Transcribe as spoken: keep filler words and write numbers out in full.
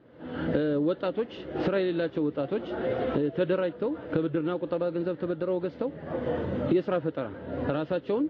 ወጣቶች ስራ የሌላቸው ወጣቶች ተደራጅተው ከብድርና ቁጠባ ገንዘብ ተበድረው ገዝተው የስራ ፈጠራ ራሳቸውን